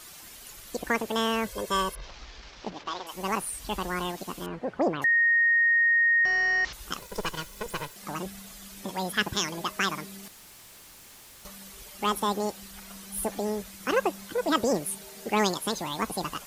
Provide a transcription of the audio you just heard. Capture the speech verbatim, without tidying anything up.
Keep the quantum for now, then tap. Ooh, there's a lot of purified water, we'll keep that for now. Ooh, queen water. We'll keep that for now. That's not eleven. And it weighs half a pound, and we've got five of them. Brad stag meat. Silk bean. I don't know if, I don't know if we have beans growing at Sanctuary. We'll have to see about that.